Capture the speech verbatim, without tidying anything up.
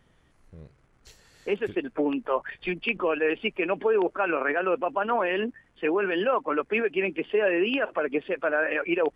Ese es el punto. Si un chico le decís que no puede buscar los regalos de Papá Noel, se vuelven locos. Los pibes quieren que sea de día para que sea para ir a buscar